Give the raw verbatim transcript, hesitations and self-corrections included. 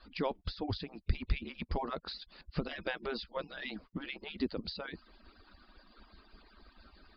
job sourcing P P E products for their members when they really needed them. So